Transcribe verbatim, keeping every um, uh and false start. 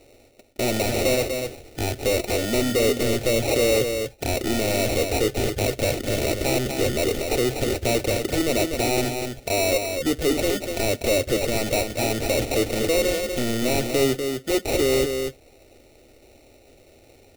amended, after amended universal, uh, email at personal podcast email dot com, so that is personal podcast email dot com, uh, your patron at uh, patreon dot com slash personal photo, and lastly, make sure